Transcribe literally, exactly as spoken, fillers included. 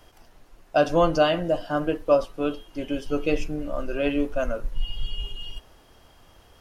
At one time the hamlet prospered due to its location on the Radio Canal.